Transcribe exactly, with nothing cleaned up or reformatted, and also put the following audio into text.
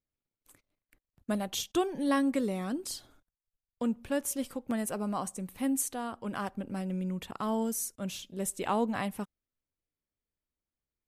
Man hat stundenlang gelernt und plötzlich guckt man jetzt aber mal aus dem Fenster und atmet mal eine Minute aus und lässt die Augen einfach